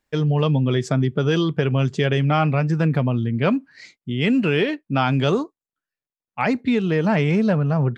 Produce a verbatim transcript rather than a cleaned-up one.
மூலம் உங்களை சந்திப்பதில் பெருமகிழ்ச்சி அடையும் நான் ரஞ்சிதன் கமல்லிங்கம். இன்று நாங்கள் ஐபிஎல் எல்லாம் ஏலம் எல்லாம்